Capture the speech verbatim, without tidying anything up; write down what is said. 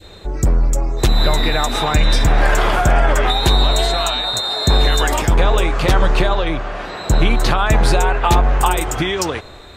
Don't get outflanked. Left side. Cameron Kelly. Kelly, Cameron Kelly, he times that up ideally.